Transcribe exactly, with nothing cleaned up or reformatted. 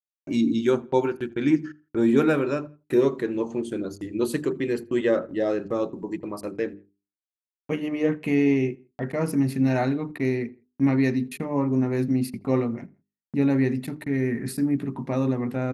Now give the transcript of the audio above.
y, y yo, pobre, estoy feliz, pero yo la verdad creo que no funciona así. No sé qué opinas tú ya, ya adentrándote un poquito más al tema. Oye, mira que acabas de mencionar algo que me había dicho alguna vez mi psicóloga. Yo le había dicho que estoy muy preocupado, la verdad,